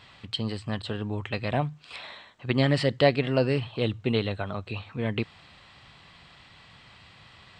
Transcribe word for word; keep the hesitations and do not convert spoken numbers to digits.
Changes അടിച്ചൊരു ബോട്ടിലേക്ക് വരാം. ഇപ്പം ഞാൻ സെറ്റാക്കിയിട്ടുള്ളത് ഹെൽപ്പിൻ്റെയിലേക്കാണ്. ഓക്കെ, വീണ്ടും